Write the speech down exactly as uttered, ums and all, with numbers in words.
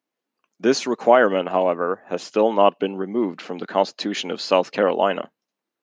This requirement, however, has still not been removed from the Constitution of South Carolina.